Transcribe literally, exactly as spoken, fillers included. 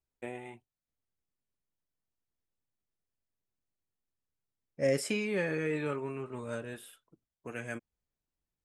Eh, sí, he ido a algunos lugares, por ejemplo.